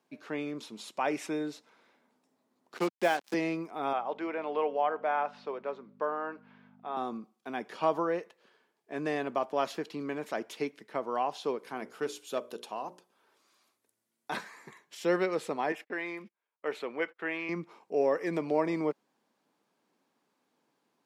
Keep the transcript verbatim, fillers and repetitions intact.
cream, some spices. Cook that thing. Uh, I'll do it in a little water bath so it doesn't burn. Um, and I cover it. And then about the last fifteen minutes, I take the cover off so it kind of crisps up the top. Serve it with some ice cream or some whipped cream, or in the morning with